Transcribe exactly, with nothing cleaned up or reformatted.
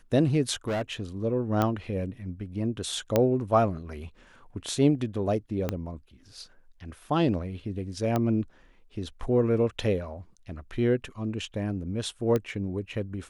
Then he'd scratch his little round head and begin to scold violently, which seemed to delight the other monkeys. And finally he'd examine his poor little tail, and appear to understand the misfortune which had befallen